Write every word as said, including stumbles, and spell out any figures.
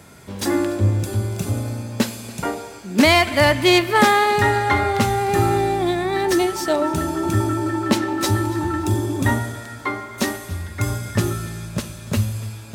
Met the divine soul.